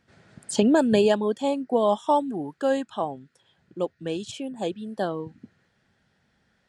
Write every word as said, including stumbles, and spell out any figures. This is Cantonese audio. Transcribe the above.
請問你有無聽過匡湖居旁鹿尾村喺邊度